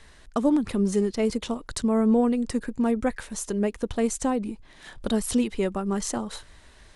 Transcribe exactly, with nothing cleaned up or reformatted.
A woman comes in at eight o'clock tomorrow morning to cook my breakfast and make the place tidy, but I sleep here by myself.